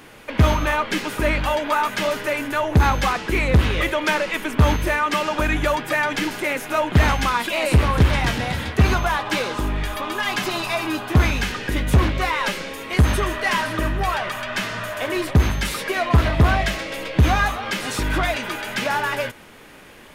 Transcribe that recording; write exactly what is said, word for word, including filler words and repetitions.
Now people say, oh wow, cause they know how I get. Yeah. It don't matter if it's Motown, all the way to your town, you can't slow down my head. Can't slow it down, man. Think about this. From nineteen eighty-three to two thousand, it's two thousand one. And these still on the run? Yup, it's crazy. Y'all out here